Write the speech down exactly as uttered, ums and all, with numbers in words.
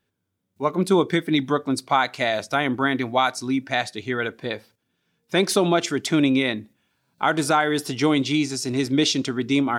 Welcome to Epiphany Brooklyn's podcast. I am Brandon Watts, lead pastor here at Epiph. Thanks so much for tuning in. Our desire is to join Jesus in his mission to redeem our